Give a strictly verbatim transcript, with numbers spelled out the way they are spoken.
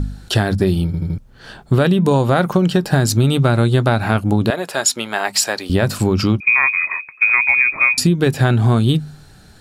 کرده ایم. ولی باور کن که تضمینی برای برحق بودن تصمیم اکثریت وجود سی به تنهایی